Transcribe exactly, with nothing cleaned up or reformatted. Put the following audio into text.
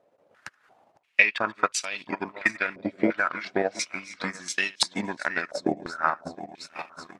Eltern verzeihen ihren Kindern die Fehler am schwersten, die sie selbst ihnen anerzogen haben.